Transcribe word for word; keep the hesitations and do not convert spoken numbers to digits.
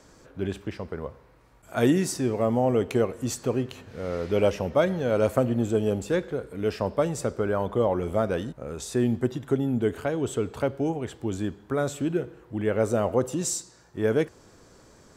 de l'esprit champenois. Ailly, c'est vraiment le cœur historique de la Champagne. À la fin du dix-neuvième siècle, le Champagne s'appelait encore le vin d'Ailly. C'est une petite colline de craie au sol très pauvre, exposée plein sud, où les raisins rôtissent et avec